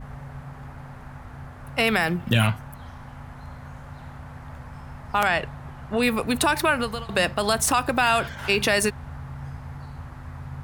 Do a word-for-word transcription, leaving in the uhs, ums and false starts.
Amen. Yeah. All right. We've we've talked about it a little bit, but let's talk about H I's